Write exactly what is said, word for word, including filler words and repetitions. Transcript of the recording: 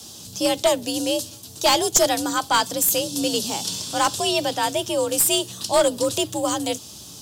Theatre B में कैलूचरण महापात्र से मिली है। और आपको ये बता दें कि ओडिसी और गोटीपुआ नृत्य